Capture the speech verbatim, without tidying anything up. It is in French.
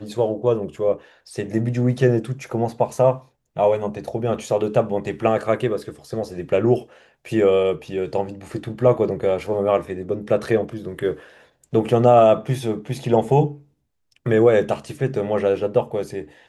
soir ou quoi, donc tu vois, c'est le début du week-end et tout, tu commences par ça. Ah ouais, non, t'es trop bien, tu sors de table, bon, t'es plein à craquer parce que forcément, c'est des plats lourds, puis, euh, puis euh, t'as envie de bouffer tout le plat, quoi. Donc, euh, je vois ma mère, elle fait des bonnes plâtrées en plus, donc euh, donc il y en a plus, euh, plus qu'il en faut. Mais ouais, tartiflette, moi j'a- j'adore quoi. C'est